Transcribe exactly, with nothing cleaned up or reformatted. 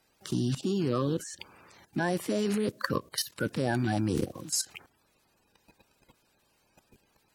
Key heels. My favorite cooks prepare my meals.